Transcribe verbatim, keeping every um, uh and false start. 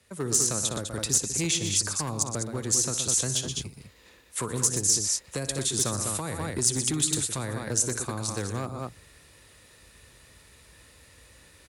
However, as such, our participation is caused by what is such essentially. For instance, that which is on fire is reduced to fire as the cause thereof.